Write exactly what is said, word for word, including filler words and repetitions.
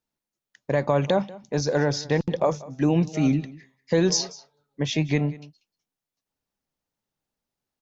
Rakolta is a resident of Bloomfield Hills, Michigan.